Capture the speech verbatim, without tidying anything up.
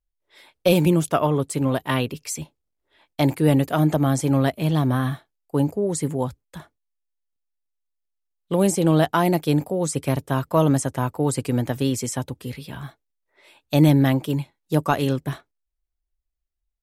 Ei minusta ollut sinulle äidiksi. En kyennyt antamaan sinulle elämää kuin kuusi vuotta. Luin sinulle ainakin kuusi kertaa kolmesataakuusikymmentäviisi satukirjaa. Enemmänkin joka ilta.